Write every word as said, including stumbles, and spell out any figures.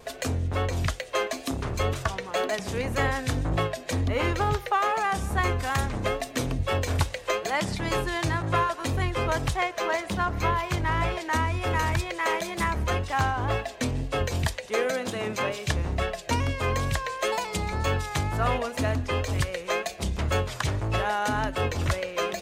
Come on, let's reason, even for a second. Let's reason about the things that take place of in, in, in, in, in Africa during the invasion. Someone's got to pay. God will pray.